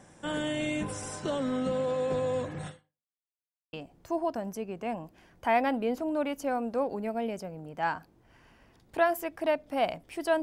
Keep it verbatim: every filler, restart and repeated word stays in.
투호 던지기 등 다양한 민속놀이 체험도 운영할 예정입니다. 프랑스 크레페, 퓨전